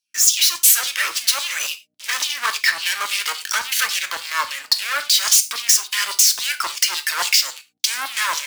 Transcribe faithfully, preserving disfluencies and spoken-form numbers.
You should celebrate with jewelry. Whether you want to commemorate an unforgettable moment or just bring some added sparkle to the collection, do know that